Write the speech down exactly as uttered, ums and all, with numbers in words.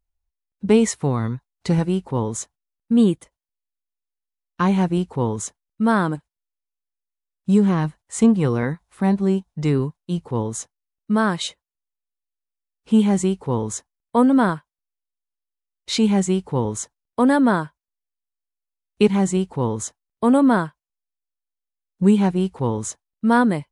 Base form, to have equals. Meet. I have equals. Mom. You have, singular, friendly, do, equals. Maaş. He has equals. Onunla. She has equals. Onunla. It has equals. Onunla. We have equals. Mamy.